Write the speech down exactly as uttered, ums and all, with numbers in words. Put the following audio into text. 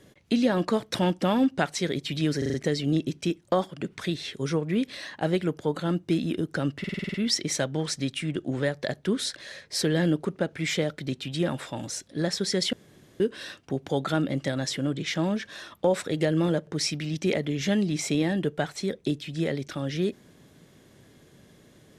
Il y a encore trente ans, partir étudier aux États-Unis était hors de prix. Aujourd'hui, avec le programme P I E Campus et sa bourse d'études ouverte à tous, cela ne coûte pas plus cher que d'étudier en France. L'association pour programmes internationaux d'échange offre également la possibilité à de jeunes lycéens de partir étudier à l'étranger.